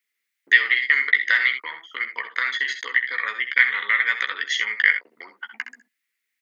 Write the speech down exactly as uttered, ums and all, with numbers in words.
De origen británico, su importancia histórica radica en la larga tradición que acumula.